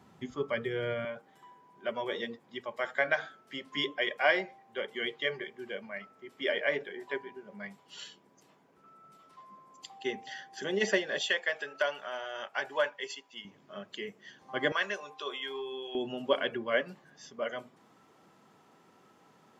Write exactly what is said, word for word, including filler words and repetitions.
refer pada laman web yang dipaparkan dah, p p i i dot u i t m dot e d u dot m y, p p i i dot u i t m dot e d u dot m y. Okey, sebenarnya saya nak sharekan tentang uh, aduan I C T. Okey, bagaimana untuk you membuat aduan sebarang